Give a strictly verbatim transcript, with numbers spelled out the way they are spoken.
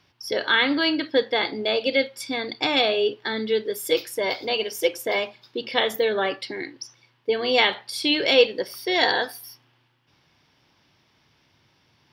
So I'm going to put that negative ten a under the six a, negative six a, because they're like terms. Then we have two a to the fifth